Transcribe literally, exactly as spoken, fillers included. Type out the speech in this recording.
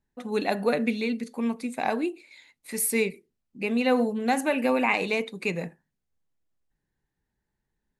والاجواء بالليل بتكون لطيفة قوي في الصيف، جميلة ومناسبة لجو العائلات وكده.